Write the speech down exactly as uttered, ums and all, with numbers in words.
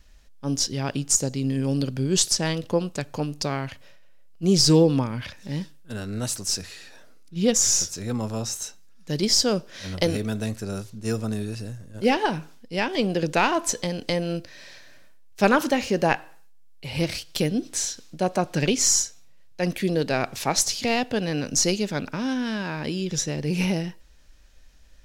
Want ja, iets dat in je onderbewustzijn komt, dat komt daar niet zomaar. Hè? En dat nestelt zich. Yes. Dat zit helemaal vast. Dat is zo. En op en, een gegeven moment denkt je dat het deel van je is. Hè? Ja. Ja, ja, inderdaad. En, en vanaf dat je dat herkent, dat dat er is, dan kun je dat vastgrijpen en zeggen van, ah, hier zijde jij.